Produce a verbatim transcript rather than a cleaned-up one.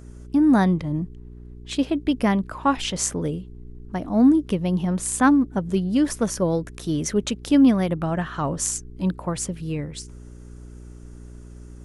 In London, she had begun cautiously by only giving him some of the useless old keys which accumulate about a house in course of years.